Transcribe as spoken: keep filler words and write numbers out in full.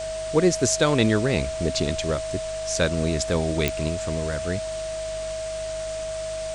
"What is the stone in your ring?" Mitya interrupted, suddenly as though awakening from a reverie.